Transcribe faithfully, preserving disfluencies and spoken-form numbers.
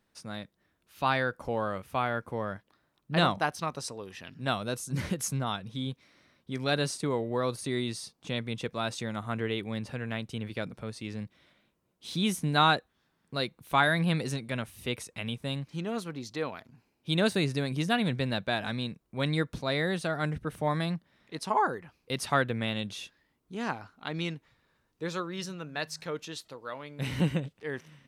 night. Fire Korra, fire Korra. No, that's not the solution. No, that's it's not. He he led us to a World Series championship last year in one hundred eight wins, one hundred nineteen if you count the postseason. He's not, like, firing him isn't going to fix anything. He knows what he's doing. He knows what he's doing. He's not even been that bad. I mean, when your players are underperforming... It's hard. It's hard to manage. Yeah. I mean, there's a reason the Mets coach is throwing or